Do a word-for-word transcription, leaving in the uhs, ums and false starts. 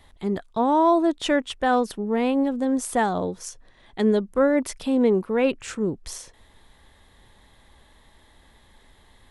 and all the church bells rang of themselves, and the birds came in great troops.